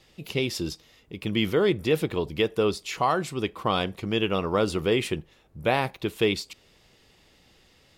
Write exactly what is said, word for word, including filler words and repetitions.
In cases, it can be very difficult to get those charged with a crime committed on a reservation back to face